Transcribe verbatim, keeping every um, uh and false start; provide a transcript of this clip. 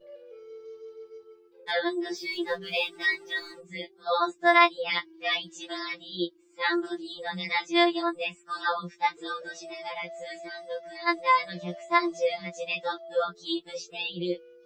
ラウンド首位のブレンダン・ジョーンズ、オーストラリア、だいいちバーディー、さんボギーのななじゅうよんでスコアをふたつ落としながら通算ろくアンダーのひゃくさんじゅうはちでトップをキープしている。